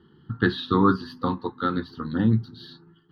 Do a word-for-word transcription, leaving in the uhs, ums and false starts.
Pessoas estão tocando instrumentos.